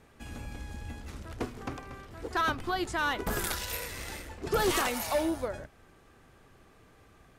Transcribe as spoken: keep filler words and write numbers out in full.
Tom, playtime! Playtime's over!